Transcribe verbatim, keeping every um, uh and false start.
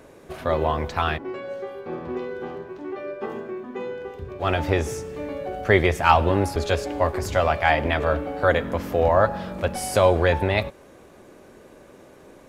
for a long time. One of his previous albums was just orchestra like I had never heard it before, but so rhythmic.